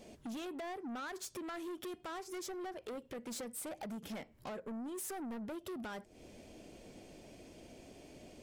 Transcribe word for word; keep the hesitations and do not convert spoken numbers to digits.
ये दर मार्च तिमाही के पाँच दशमलव एक प्रतिशत से अधिक है और उन्नीस सौ नब्बे के बाद